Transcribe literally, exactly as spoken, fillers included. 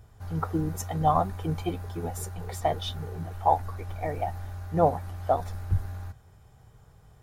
Includes a non-contiguous extension in the Fall Creek area north of Felton.